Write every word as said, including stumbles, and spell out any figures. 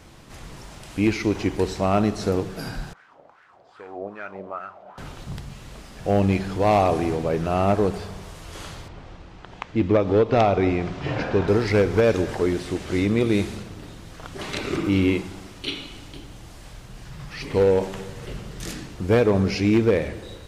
pišući poslanice Solunjanima, on ih hvali, ovaj narod, i blagodari im što drže veru koju su primili i što verom žive